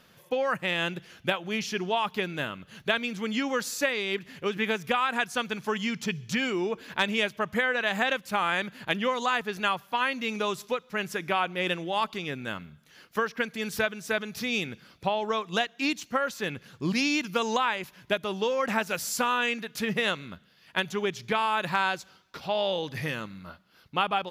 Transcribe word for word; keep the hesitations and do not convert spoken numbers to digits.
beforehand that we should walk in them. That means when you were saved, it was because God had something for you to do, and he has prepared it ahead of time, and your life is now finding those footprints that God made and walking in them. First Corinthians seven seventeen, Paul wrote, "Let each person lead the life that the Lord has assigned to him and to which God has called him." My Bible